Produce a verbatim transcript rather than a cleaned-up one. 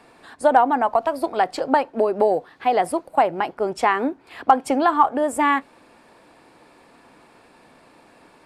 Do đó mà nó có tác dụng là chữa bệnh, bồi bổ hay là giúp khỏe mạnh cường tráng. Bằng chứng là họ đưa ra